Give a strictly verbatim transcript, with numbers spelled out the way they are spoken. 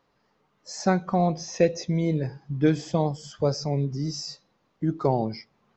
cinquante-sept mille deux cent soixante-dix Uckange